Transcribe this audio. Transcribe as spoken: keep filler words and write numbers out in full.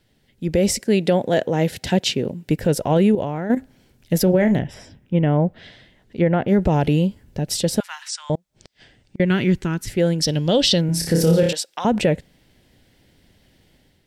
You basically don't let life touch you, because all you are is awareness. You know, you're not your body. That's just a vessel. You're not your thoughts, feelings, and emotions, because those are just objects.